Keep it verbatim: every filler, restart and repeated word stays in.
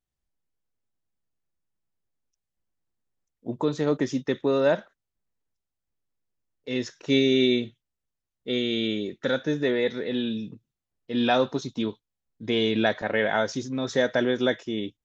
Un consejo que sí te puedo dar es que eh, trates de ver el, el lado positivo de la carrera, así no sea tal vez la que